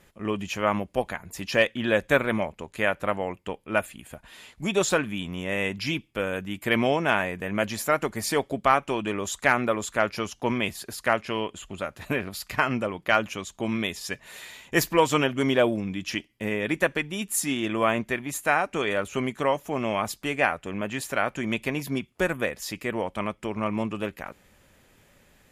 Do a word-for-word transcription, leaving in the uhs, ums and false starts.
lo dicevamo poc'anzi, c'è il terremoto che ha travolto la FIFA. Guido Salvini è G I P di Cremona ed è il magistrato che si è occupato dello scandalo calcio scommesse, scalcio, scusate, dello scandalo calcio scommesse esploso nel duemilaundici. Eh, Rita Pedizzi lo ha intervistato e al suo microfono ha spiegato il magistrato i meccanismi perversi che ruotano attorno al mondo del calcio.